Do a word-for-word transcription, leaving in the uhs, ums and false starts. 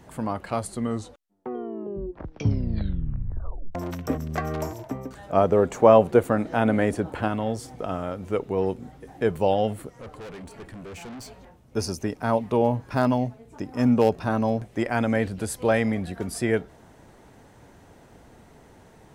from our customers. Uh, there are twelve different animated panels uh, that will evolve according to the conditions. This is the outdoor panel, the indoor panel. The animated display means you can see it